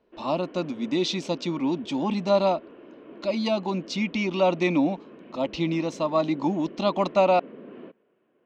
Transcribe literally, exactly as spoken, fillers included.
ಭಾರತದ ವಿದೇಶಿ ಸಚಿವರು ಜೋರಿದಾರ. ಕೈಯಾಗೊಂದ್ ಚೀಟಿ ಇರ್ಲಾರ್ದೇನು ಕಠಿಣೀರ ಸವಾಲಿಗೂ ಉತ್ತರ ಕೊಡ್ತಾರ.